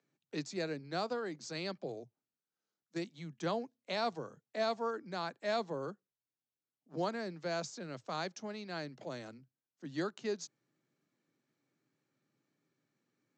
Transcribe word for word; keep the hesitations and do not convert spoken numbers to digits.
It's yet another example that you don't ever, ever, not ever want to invest in a five twenty-nine plan for your kids